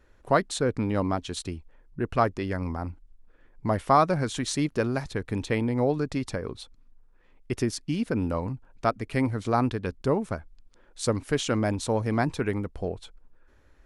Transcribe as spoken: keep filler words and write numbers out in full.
"Quite certain, your Majesty," replied the young man. "My father has received a letter containing all the details. It is even known that the king has landed at Dover. Some fishermen saw him entering the port.